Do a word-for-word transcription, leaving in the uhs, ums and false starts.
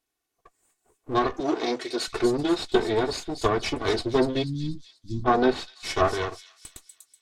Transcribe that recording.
War Urenkel des Gründers der ersten deutschen Eisenbahnlinie, Johannes Schaerer.